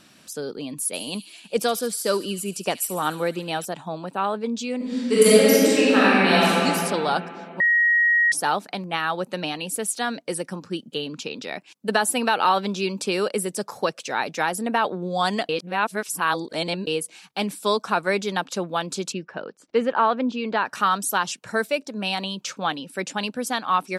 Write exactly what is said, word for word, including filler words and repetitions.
absolutely insane. It's also so easy to get salon-worthy nails at home with Olive and June. The difference between how your nails used to look yourself and now with the Mani system is a complete game changer. The best thing about Olive and June too is it's a quick dry. It dries in about one and full coverage in up to one to two coats. Visit olive and june dot com slash perfect mani twenty for twenty percent off your